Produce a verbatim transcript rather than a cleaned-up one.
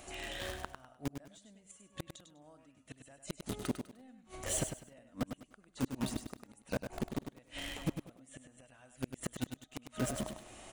U današnjoj emisiji pričamo o digitalizaciji kulture sa Dejanom Mazlikovićem, pomoćnikom ministra kulture i informisanja za razvoj i istraživačke infrastrukture.